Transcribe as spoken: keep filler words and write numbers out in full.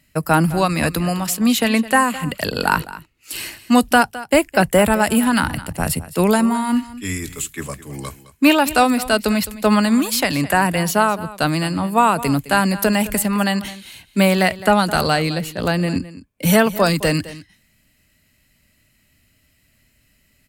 joka on huomioitu muun muassa Michelin tähdellä. Mutta Pekka Terävä, ihanaa, että pääsit tulemaan. Kiitos, kiva tulla. Millaista omistautumista tuommoinen Michelin tähden saavuttaminen on vaatinut? Tämä nyt on ehkä semmoinen meille tavantallaajille sellainen helpoiten